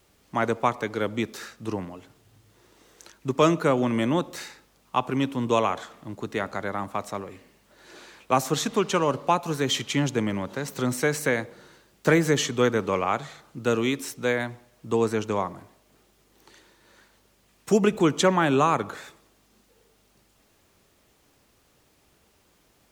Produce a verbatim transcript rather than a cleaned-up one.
mai departe grăbit drumul. După încă un minut, a primit un dolar în cutia care era în fața lui. La sfârșitul celor patruzeci și cinci de minute, strânsese treizeci și doi de dolari, dăruiți de douăzeci de oameni. Publicul cel mai larg